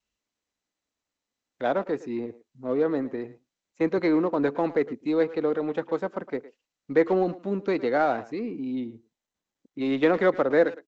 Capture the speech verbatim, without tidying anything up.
Claro que sí, obviamente. Siento que uno cuando es competitivo es que logra muchas cosas porque ve como un punto de llegada, ¿sí? Y, y yo no quiero perder.